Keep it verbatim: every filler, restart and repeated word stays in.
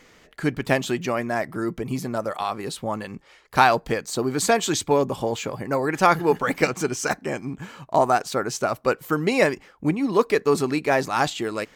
could potentially join that group, and he's another obvious one, and Kyle Pitts. So we've essentially spoiled the whole show here. No, we're going to talk about breakouts in a second and all that sort of stuff. But for me, I mean, when you look at those elite guys last year, like